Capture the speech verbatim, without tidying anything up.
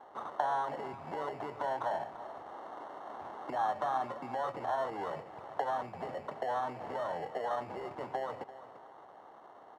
on a very good phone call. Now, if I'm Mark in Hollywood, or I'm Dick, or I'm Joe, or I'm Jason Forrest,